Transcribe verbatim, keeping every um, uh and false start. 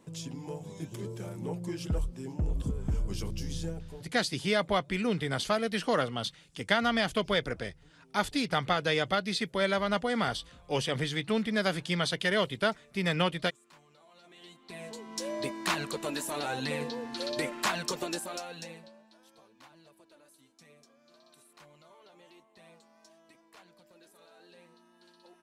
Στοιχεία που απειλούν την ασφάλεια της χώρας μας και κάναμε αυτό που έπρεπε. Αυτή ήταν πάντα η απάντηση που έλαβαν από εμάς όσοι αμφισβητούν την εδαφική μας ακεραιότητα, την ενότητα.